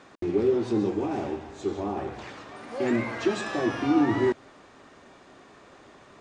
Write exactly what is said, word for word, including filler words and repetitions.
Whales in the wild survive. And just by being here